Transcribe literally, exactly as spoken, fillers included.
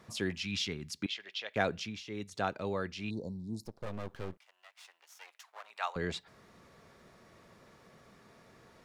G-Shades. Be sure to check out g shades dot org and use the promo code CONNECTION to save twenty dollars